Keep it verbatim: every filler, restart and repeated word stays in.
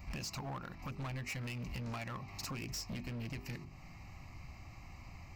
this to order. With minor trimming and minor tweaks, you can make it fit